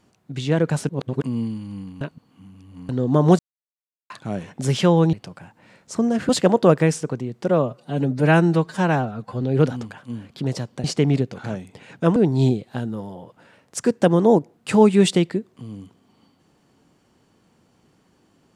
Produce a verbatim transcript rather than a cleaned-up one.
ビジュアル化することうんあの、まあ、文字、はい、図表にとかそんなもしかもっと分かりやすいところで言ったらあのブランドカラーはこの色だとか決めちゃったりしてみるとか、うんうんまあ、こういうふうにあの作ったものを共有していく、うん